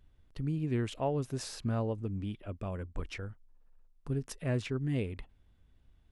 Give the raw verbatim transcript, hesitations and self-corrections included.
To me, there's always the smell of the meat about a butcher, but it's as you're made.